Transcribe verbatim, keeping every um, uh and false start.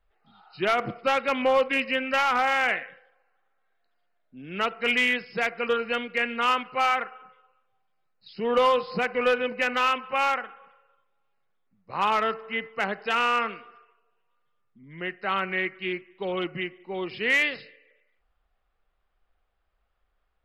जब तक मोदी जिंदा है, नकली सेक्युलरिज्म के नाम पर, सूडो सेक्युलरिज्म के नाम पर भारत की पहचान मिटाने की कोई भी कोशिश